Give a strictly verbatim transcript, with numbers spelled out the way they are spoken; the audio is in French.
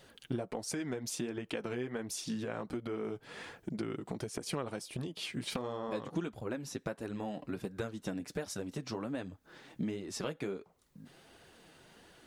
la pensée, même si elle est cadrée, même s'il y a un peu de, de contestation, elle reste unique. Enfin... Bah, du coup, le problème, c'est pas tellement le fait d'inviter un expert, c'est d'inviter toujours le même. Mais c'est vrai que